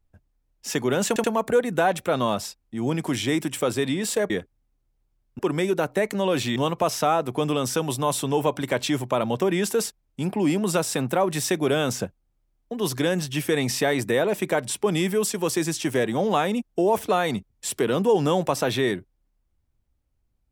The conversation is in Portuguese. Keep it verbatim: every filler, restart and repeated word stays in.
Segurança é uma prioridade para nós, e o único jeito de fazer isso é por meio da tecnologia. No ano passado, quando lançamos nosso novo aplicativo para motoristas, incluímos a Central de Segurança. Um dos grandes diferenciais dela é ficar disponível se vocês estiverem online ou offline, esperando ou não o passageiro.